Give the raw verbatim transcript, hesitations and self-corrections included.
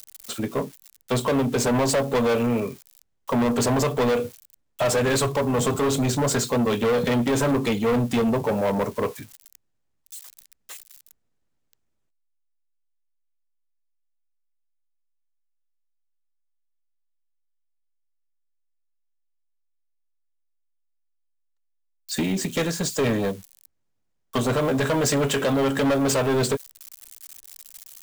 explico? Entonces cuando empezamos a poder, como empezamos a poder hacer eso por nosotros mismos, es cuando yo empieza lo que yo entiendo como amor propio. Sí, si quieres, este, pues déjame, déjame sigo checando a ver qué más me sale de este.